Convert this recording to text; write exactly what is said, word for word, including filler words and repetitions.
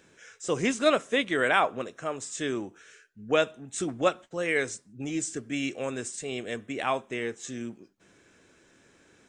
So he's going to figure it out when it comes to what to what players needs to be on this team and be out there to